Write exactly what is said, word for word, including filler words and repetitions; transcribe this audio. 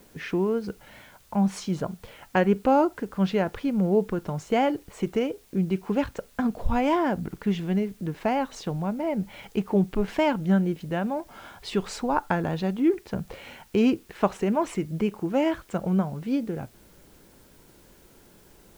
choses en six ans. À l'époque, quand j'ai appris mon haut potentiel, c'était une découverte incroyable que je venais de faire sur moi-même et qu'on peut faire bien évidemment sur soi à l'âge adulte. Et forcément, cette découverte, on a envie de la